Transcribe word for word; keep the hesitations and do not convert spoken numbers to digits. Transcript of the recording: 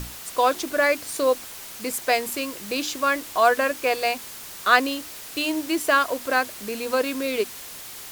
Scotch Brite soap डिस्पेन्सिंग dishwand order केलें आनी तीन दिसां उपरांत डिलिव्हरी मेळ्ळी.